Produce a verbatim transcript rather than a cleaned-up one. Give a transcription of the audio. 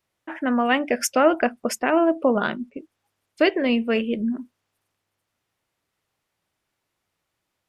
На маленьких столиках поставили по лампі. Видно й вигідно.